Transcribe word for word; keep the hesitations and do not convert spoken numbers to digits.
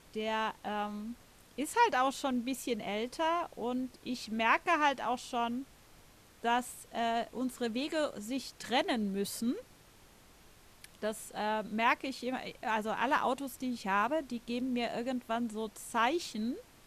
Der ähm, ist halt auch schon ein bisschen älter und ich merke halt auch schon, dass äh, unsere Wege sich trennen müssen. Das äh, merke ich immer. Also alle Autos, die ich habe, die geben mir irgendwann so Zeichen,